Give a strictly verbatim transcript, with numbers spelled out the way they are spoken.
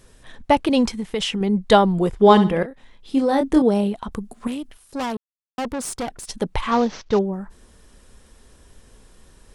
Beckoning to the fisherman, dumb with wonder, he led the way up a great flight of marble steps to the palace door.